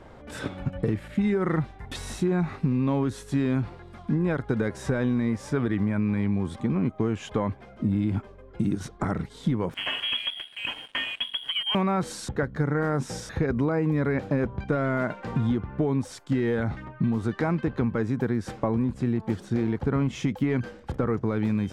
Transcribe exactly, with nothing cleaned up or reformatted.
эфир. Все новости неортодоксальной современной музыки. Ну и кое-что и из архивов. У нас как раз хедлайнеры — это японские музыканты, композиторы, исполнители, певцы, электронщики второй половины